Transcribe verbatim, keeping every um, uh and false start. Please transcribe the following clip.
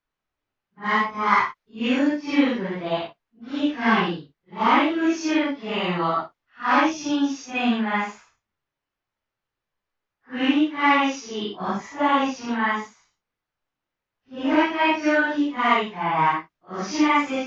また、YouTube で議会ライブ集計を配信しています。繰り返しお伝えします。日高町議会からお知らせ